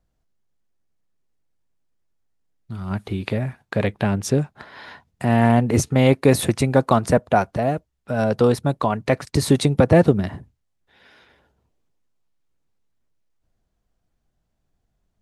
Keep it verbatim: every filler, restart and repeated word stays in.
हाँ ठीक है, करेक्ट आंसर। एंड इसमें एक स्विचिंग का कॉन्सेप्ट आता है, अ, तो इसमें कॉन्टेक्स्ट स्विचिंग पता है तुम्हें?